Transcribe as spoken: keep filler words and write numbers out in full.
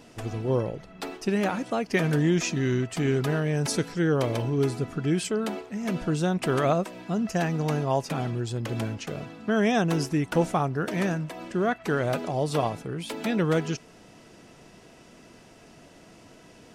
over the world. Today, I'd like to introduce you to Marianne Sacchiro, who is the producer and presenter of Untangling Alzheimer's and Dementia. Marianne is the co-founder and director at AlzAuthors and a registered